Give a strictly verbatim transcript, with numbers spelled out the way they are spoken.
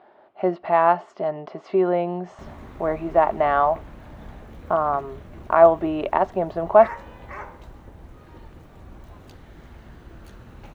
his past and his feelings, where he's at now. Um, I will be asking him some questions.